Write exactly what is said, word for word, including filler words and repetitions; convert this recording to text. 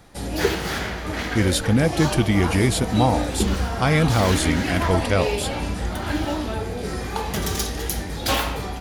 It is connected to the adjacent malls, high-end housing, and hotels.